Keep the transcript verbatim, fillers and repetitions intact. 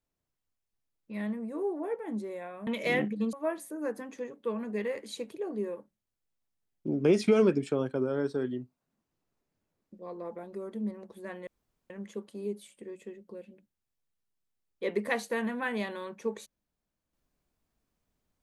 Yani yo var bence ya. Hani eğer bilinç varsa zaten çocuk da ona göre şekil alıyor. Ben hiç görmedim şu ana kadar, öyle söyleyeyim. Vallahi ben gördüm, benim kuzenlerim çok iyi yetiştiriyor çocuklarını. Ya birkaç tane var yani, onu çok